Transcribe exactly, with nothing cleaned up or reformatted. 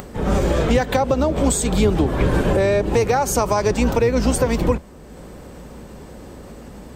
e acaba não conseguindo é, pegar essa vaga de emprego justamente porque